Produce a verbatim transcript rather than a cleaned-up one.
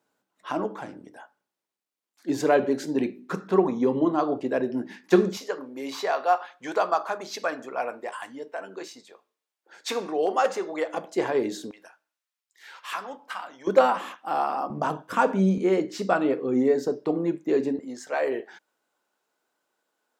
하누카입니다. 이스라엘 백성들이 그토록 염원하고 기다리던 정치적 메시아가 유다 마카비 시바인 줄 알았는데 아니었다는 것이죠. 지금 로마 제국의 압제하에 있습니다. 하누타 유다 아, 마카비의 집안에 의해서 독립되어진 이스라엘